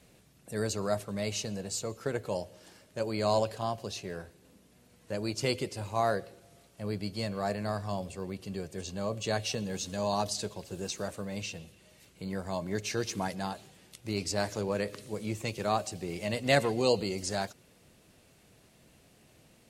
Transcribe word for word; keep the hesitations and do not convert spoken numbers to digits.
There is a reformation that is so critical that we all accomplish here, that we take it to heart and we begin right in our homes where we can do it. There's no objection, there's no obstacle to this reformation in your home. Your church might not be exactly what it, what you think it ought to be, and it never will be exactly.